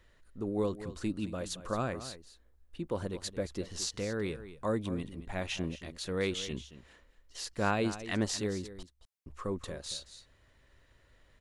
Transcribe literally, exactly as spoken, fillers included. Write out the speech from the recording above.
the world completely by surprise. People had expected hysteria, argument, and passionate exoration, disguised emissaries and protests.